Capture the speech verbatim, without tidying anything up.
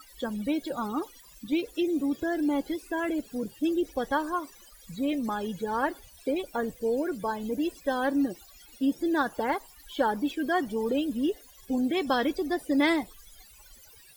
चंबे च आं जे हिंदू धर्मै च साढ़े पुरखें गी पता हा जे माइजार ते अल्पोर बाइनरी स्टार न, इस नातै शादीशुदा जोड़ें गी उं'दे बारे च दस्सना ऐ।